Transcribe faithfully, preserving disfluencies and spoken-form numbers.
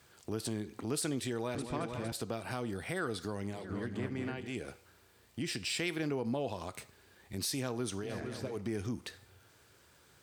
Listening, listening to your last podcast about how your hair is growing out weird gave me an idea. You should shave it into a mohawk and see how Liz reacts. That would be a hoot.